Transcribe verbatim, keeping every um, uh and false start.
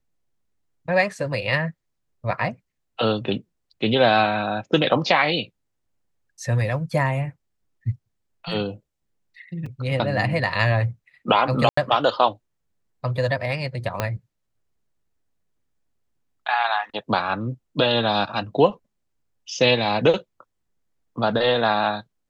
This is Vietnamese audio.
Nó bán sữa mẹ vải. Ờ kiểu, kiểu như là sữa mẹ đóng chai ấy. Sữa mẹ đóng chai á? Ờ Nghe nó lại thấy cần lạ rồi. Ông đoán cho đoán, đáp đoán được không? ông cho tôi đáp án nghe tôi chọn đây. A là Nhật Bản, B là Hàn Quốc, C là Đức và D là